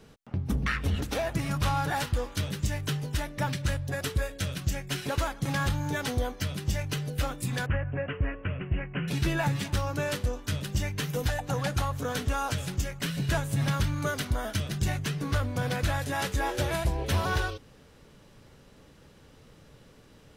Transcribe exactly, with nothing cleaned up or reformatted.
Baby, you correct, oh. Check, check and pe pe pe. Check your back in a yum yum. Check front in a pe pe pe. Check you be like a tomato. Check tomato we come from Jaws. Check dust in a mama. Check mama na ja ja ja.